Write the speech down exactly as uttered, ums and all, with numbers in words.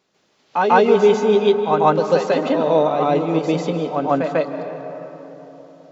Are you basing it on, on perception or are you basing it on, on fact?